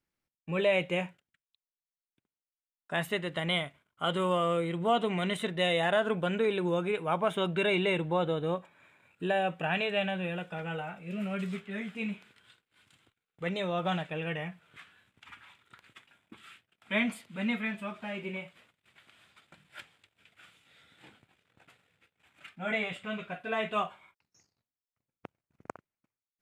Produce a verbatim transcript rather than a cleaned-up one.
ಮೂಳೆ ಐತೆ ಕಾಣಿಸ್ತೈತೆ ತಾನೇ? ಅದು ಇರ್ಬೋದು ಮನುಷ್ಯರದೇ. ಯಾರಾದರೂ ಬಂದು ಇಲ್ಲಿ ಹೋಗಿ ವಾಪಸ್ ಹೋಗ್ದಿರೋ ಇಲ್ಲೇ ಇರ್ಬೋದು. ಅದು ಇಲ್ಲ ಪ್ರಾಣಿದೇನಾದರೂ ಹೇಳೋಕ್ಕಾಗಲ್ಲ. ಇರು ನೋಡಿಬಿಟ್ಟು ಹೇಳ್ತೀನಿ. ಬನ್ನಿ ಹೋಗೋಣ ಕೆಳಗಡೆ ಫ್ರೆಂಡ್ಸ್. ಬನ್ನಿ ಫ್ರೆಂಡ್ಸ್, ಹೋಗ್ತಾ ಇದ್ದೀನಿ. ನೋಡಿ ಎಷ್ಟೊಂದು ಕತ್ತಲಾಯಿತು.